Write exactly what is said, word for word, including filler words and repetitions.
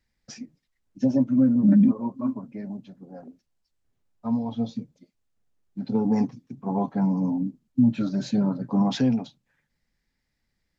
Sí. Quizás en primer lugar en Europa, porque hay muchos lugares famosos y que naturalmente te provocan muchos deseos de conocerlos.